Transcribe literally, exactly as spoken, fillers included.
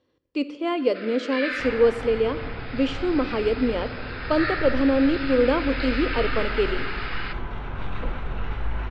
तिथल्या यज्ञशाळेत सुरू असलेल्या विष्णू महायज्ञात पंतप्रधानांनी पूर्णाहुतीही अर्पण केली.